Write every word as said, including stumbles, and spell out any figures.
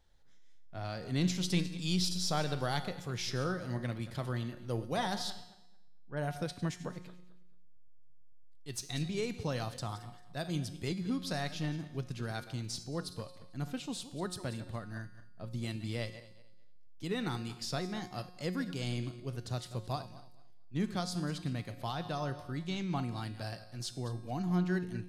Uh, an interesting east side of the bracket for sure, and we're going to be covering the West right after this commercial break. It's N B A playoff time. That means big hoops action with the DraftKings Sportsbook, an official sports betting partner of the N B A. Get in on the excitement of every game with a touch of a button. New customers can make a five dollars pregame moneyline bet and score one hundred